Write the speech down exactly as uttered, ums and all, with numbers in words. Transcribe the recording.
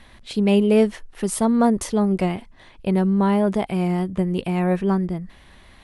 She may live for some months longer in a milder air than the air of London.